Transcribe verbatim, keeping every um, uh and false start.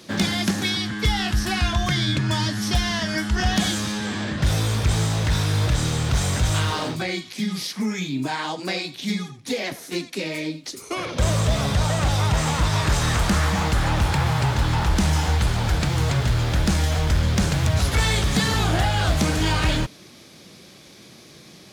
Make you scream, I'll make you defecate.